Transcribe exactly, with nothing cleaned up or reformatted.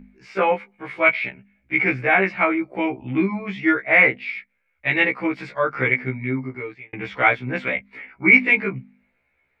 self-reflection, because that is how you, quote, lose your edge. And then it quotes this art critic who knew Gagosian and describes him this way. We think of